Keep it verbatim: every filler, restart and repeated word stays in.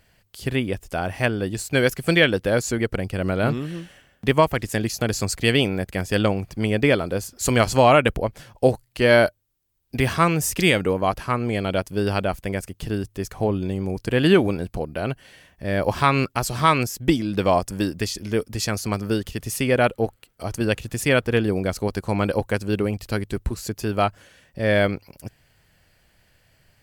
kret där heller just nu. Jag ska fundera lite, jag suger på den karamellen. Mm. Det var faktiskt en lyssnare som skrev in ett ganska långt meddelande som jag svarade på. Och eh, det han skrev då var att han menade att vi hade haft en ganska kritisk hållning mot religion i podden. Eh, och han, alltså hans bild var att vi, det, det känns som att vi kritiserar och att vi har kritiserat religion ganska återkommande och att vi då inte tagit upp positiva... Eh,